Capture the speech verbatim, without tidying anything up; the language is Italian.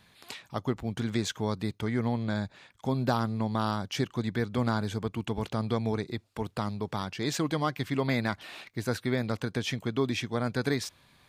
A quel punto il vescovo ha detto: io non condanno ma cerco di perdonare, soprattutto portando amore e portando pace. E salutiamo anche Filomena che sta scrivendo al tre tre cinque dodici quarantatré